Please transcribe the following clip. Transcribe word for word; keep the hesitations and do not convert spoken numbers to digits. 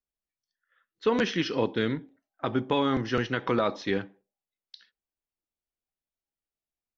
Co myślisz o tym, aby połę wziąć na kolację?